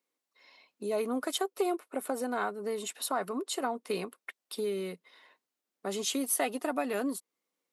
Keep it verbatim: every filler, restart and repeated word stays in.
E aí nunca tinha tempo pra fazer nada, daí a gente pensou: "Ai, vamos tirar um tempo, porque a gente segue trabalhando".